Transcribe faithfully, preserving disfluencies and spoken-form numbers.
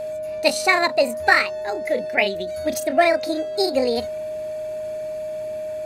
to shove up his butt, oh good gravy, which the royal king eagerly